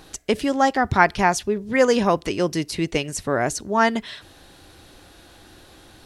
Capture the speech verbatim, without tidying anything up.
If you like our podcast, we really hope that you'll do two things for us. One,